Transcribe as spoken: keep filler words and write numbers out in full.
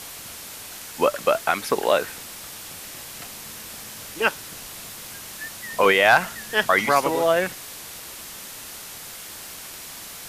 What? But I'm still alive. Yeah. Oh yeah? yeah Are you probably. still alive?